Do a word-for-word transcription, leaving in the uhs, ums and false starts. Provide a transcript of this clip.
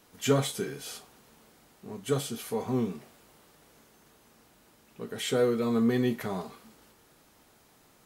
justice. Well, justice for whom? Like I showed on the Minicon.